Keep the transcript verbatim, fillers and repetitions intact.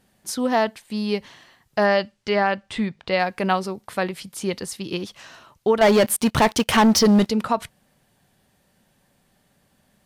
zuhört wie äh, der Typ, der genauso qualifiziert ist wie ich. Oder jetzt die Praktikantin mit dem Kopf.